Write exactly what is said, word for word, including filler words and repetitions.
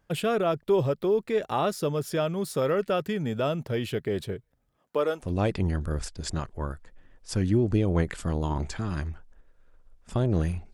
આશા રાખતો હતો કે આ સમસ્યાનું સરળતાથી નિદાન થઈ શકે છે, પરંતુ The light in your booth does not work, so you will be awake for a long time. Finally,